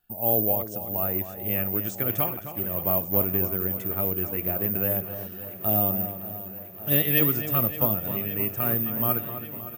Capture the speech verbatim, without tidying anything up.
all walks of life, and we're just going to talk, you know, about what it is they're into, how it is they got into that. Um, and, and it was a ton of fun. I mean, the time, amount of